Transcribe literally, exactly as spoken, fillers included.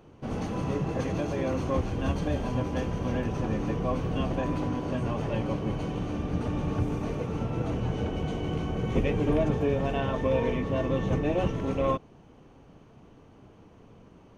Remember your coach number and the flight register. The coach number is outside of it. En este lugar ustedes van a poder realizar dos senderos, uno